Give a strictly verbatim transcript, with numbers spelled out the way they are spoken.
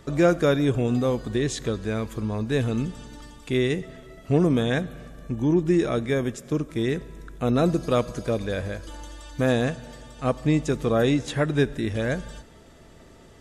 आग्याकारी होने का उपदेश करदियां फरमाउंदे हन कि हुण मैं गुरु की आग्या विच तुर के आनंद प्राप्त कर लिया है। मैं अपनी चतुराई छड़ देती है